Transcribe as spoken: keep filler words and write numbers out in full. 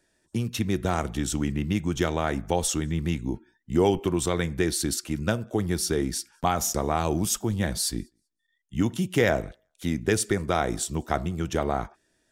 Intimidardes o inimigo de Alá e vosso inimigo, e outros além desses que não conheceis, mas Alá os conhece. E o que quer que despendais no caminho de Alá,